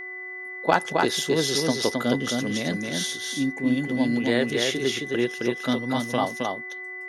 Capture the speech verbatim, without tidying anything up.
Quatro, Quatro pessoas, pessoas estão tocando, tocando instrumentos, instrumentos, incluindo uma mulher vestida de preto tocando uma flauta.